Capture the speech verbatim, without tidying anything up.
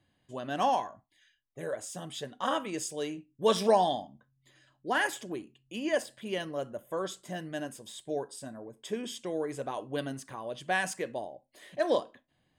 women are. Their assumption, obviously, was wrong. Last week, E S P N led the first ten minutes of SportsCenter with two stories about women's college basketball. And look,